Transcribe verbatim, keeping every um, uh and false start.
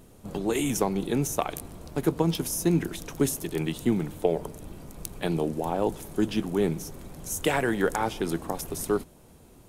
blaze on the inside, like a bunch of cinders twisted into human form. And the wild, frigid winds scatter your ashes across the surface.